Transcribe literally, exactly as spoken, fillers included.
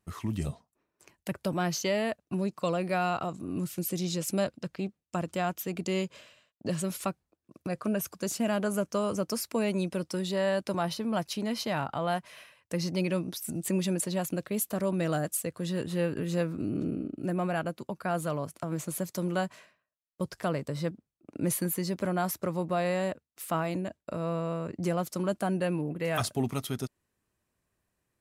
chludil. Tak Tomáš je můj kolega a musím si říct, že jsme takový parťáci, kdy já jsem fakt jako neskutečně ráda za to, za to spojení, protože Tomáš je mladší než já, ale takže někdo si může myslet, že já jsem takový staromilec, jako že, že, že nemám ráda tu okázalost, ale my jsme se v tomhle potkali, takže myslím si, že pro nás pro oba je fajn uh, dělat v tomhle tandemu. Kde já... A spolupracujete?